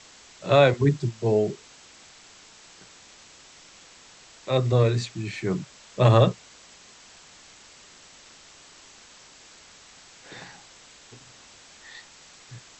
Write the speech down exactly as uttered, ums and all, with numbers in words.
Ai, muito bom. Adoro esse tipo de filme. Aham.